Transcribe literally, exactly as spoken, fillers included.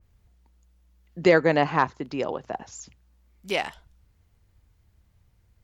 they're going to have to deal with this. Yeah.